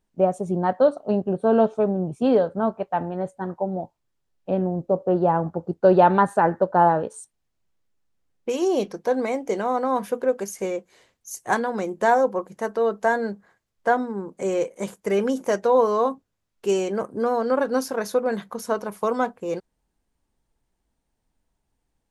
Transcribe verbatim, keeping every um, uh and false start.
de asesinatos o incluso los feminicidios, ¿no? Que también están como en un tope ya un poquito ya más alto cada vez. Sí, totalmente, no, no, yo creo que se, se han aumentado porque está todo tan, tan eh, extremista todo, que no, no, no, re- no se resuelven las cosas de otra forma que